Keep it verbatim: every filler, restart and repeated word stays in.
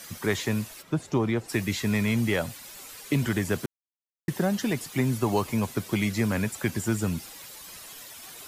Depression, the story of sedition in India. In today's episode, Chitranshul explains the working of the Collegium and its criticisms.